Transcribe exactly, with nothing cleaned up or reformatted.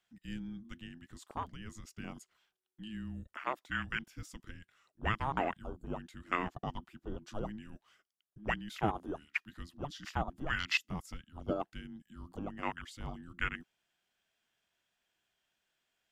in the game, because currently as it stands, you have to anticipate whether or not you're going to have other people join you when you start a voyage, because once you start a voyage, that's it, you're locked in, you're going out, you're sailing, you're getting